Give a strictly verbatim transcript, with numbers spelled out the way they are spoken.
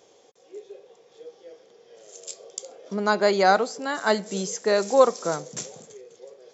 многоярусная альпийская горка